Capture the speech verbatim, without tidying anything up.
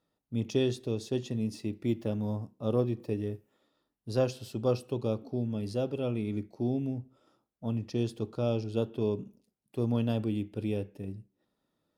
Mi često svećenici pitamo roditelje zašto su baš toga kuma izabrali ili kumu. Oni često kažu zato to je moj najbolji prijatelj.